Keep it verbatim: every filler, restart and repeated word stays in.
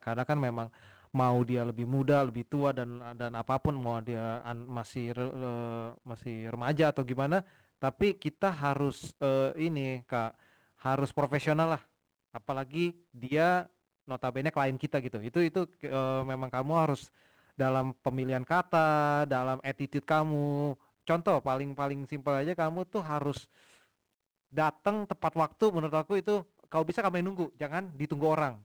Karena kan memang mau dia lebih muda, lebih tua dan dan apapun, mau dia an, masih uh, masih remaja atau gimana, tapi kita harus uh, ini Kak, harus profesional lah. Apalagi dia notabene klien kita gitu. Itu itu uh, memang kamu harus dalam pemilihan kata, dalam attitude kamu. Contoh paling paling simpel aja, kamu tuh harus datang tepat waktu. Menurut aku itu kalau bisa kamu nunggu, jangan ditunggu orang.